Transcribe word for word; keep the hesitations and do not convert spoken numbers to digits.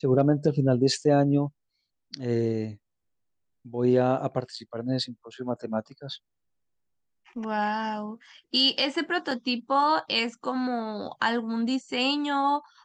Seguramente al final de este año eh, voy a, a participar en el simposio de matemáticas. Wow. ¿Y ese prototipo es como algún diseño